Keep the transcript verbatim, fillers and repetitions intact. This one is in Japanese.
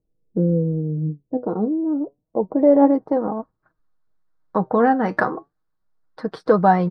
うん。なんかあんま遅れられても怒らないかも。時と場合に